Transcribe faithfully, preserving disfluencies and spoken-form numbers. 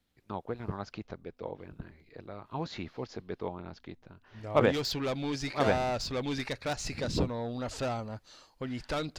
No, quella non l'ha scritta Beethoven. È la- Oh sì, forse Beethoven l'ha scritta. No, Vabbè, io sulla vabbè. musica, sulla musica classica sono una frana. Ogni tanto